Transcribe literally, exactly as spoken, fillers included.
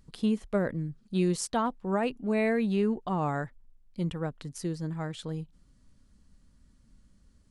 Keith Burton, you stop right where you are, interrupted Susan harshly.